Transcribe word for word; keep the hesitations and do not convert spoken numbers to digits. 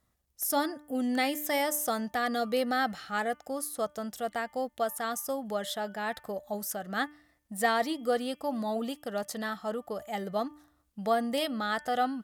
सन् उन्नाइस सय सन्तानब्बेमा भारतको स्वतन्त्रताको पचासौँ वर्षगाँठको अवसरमा जारी गरिएको मौलिक रचनाहरूको एल्बम वन्दे मातरम्